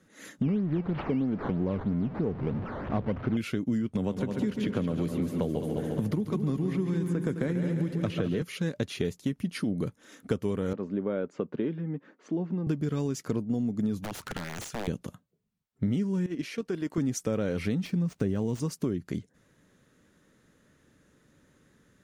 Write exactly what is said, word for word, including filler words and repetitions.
Ну и ветер становится влажным и теплым, а под крышей уютного трактирчика на восемь столов вдруг обнаруживается какая-нибудь ошалевшая от счастья печуга, которая разливается трелями, словно добиралась к родному гнезду с края света. Милая, еще далеко не старая женщина стояла за стойкой.